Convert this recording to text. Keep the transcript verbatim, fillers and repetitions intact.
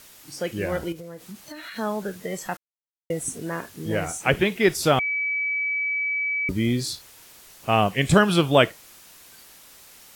Just like you yeah. weren't leaving like, what the hell did this happen? This and that. And yeah, this. I think it's um, movies. Um, in terms of like